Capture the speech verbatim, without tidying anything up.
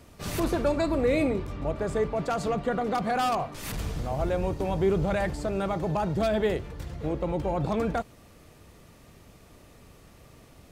से टंका को नेइनी मते से पचास लाख टंका फेराओ नहले मु तुम विरुद्ध रे एक्शन नेबा को बाध्य हेबे। मु तुमको अध घंटा